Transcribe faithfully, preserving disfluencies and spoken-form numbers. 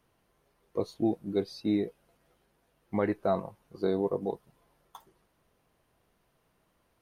Послу Гарсиа Моритану за его работу.